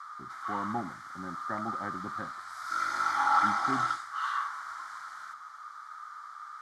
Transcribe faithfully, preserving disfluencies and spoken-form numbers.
for a moment and then scrambled out of the pit. He stood